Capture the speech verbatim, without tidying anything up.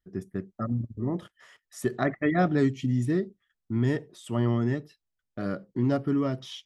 testé pas mal de montres. C'est agréable à utiliser, mais soyons honnêtes, heu, une Apple Watch